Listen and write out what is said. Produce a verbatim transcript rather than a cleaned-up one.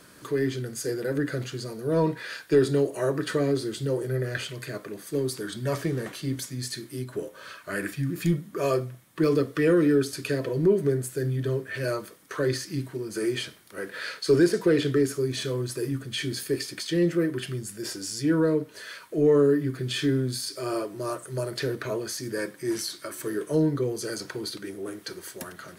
equation and say that every country is on their own. There's no arbitrage, there's no international capital flows, there's nothing that keeps these two equal. All right, if you, if you uh, build up barriers to capital movements, then you don't have price equalization, right? So this equation basically shows that you can choose fixed exchange rate, which means this is zero, or you can choose uh, mon monetary policy that is uh, for your own goals as opposed to being linked to the foreign country.